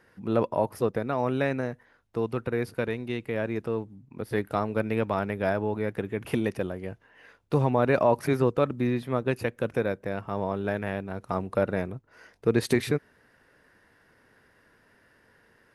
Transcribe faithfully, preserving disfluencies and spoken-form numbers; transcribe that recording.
मतलब ऑक्स होते हैं ना, ऑनलाइन है, तो तो ट्रेस करेंगे कि यार ये तो ऐसे काम करने के बहाने गायब हो गया, क्रिकेट खेलने चला गया। तो हमारे ऑक्सीज होता है और बीच बीच में आकर चेक करते रहते हैं हम ऑनलाइन है ना, काम कर रहे हैं ना। तो रिस्ट्रिक्शन